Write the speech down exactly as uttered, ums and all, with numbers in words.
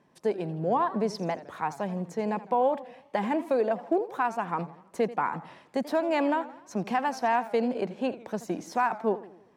En mor, hvis mand presser hende til en abort, da han føler, at hun presser ham til et barn. Det er tunge emner, som kan være svære at finde et helt præcist svar på.